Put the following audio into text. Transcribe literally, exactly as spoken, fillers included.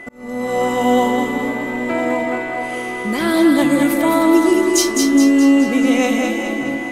男儿芳影情灭。